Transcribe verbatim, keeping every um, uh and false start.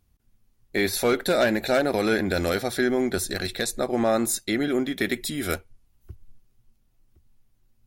Es folgte eine kleine Rolle in der Neuverfilmung des Erich-Kästner-Romans "Emil und die Detektive".